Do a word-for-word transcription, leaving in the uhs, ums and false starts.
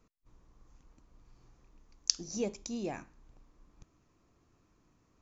едкий я